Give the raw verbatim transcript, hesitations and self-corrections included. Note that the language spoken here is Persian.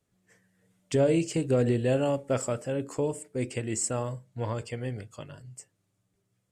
جایی که گالیله را به خاطر کفر به کلیسا محاکمه میکنند